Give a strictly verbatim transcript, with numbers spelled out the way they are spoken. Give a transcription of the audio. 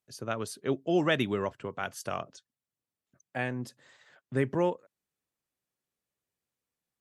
So that was already we're off to a bad start. And they brought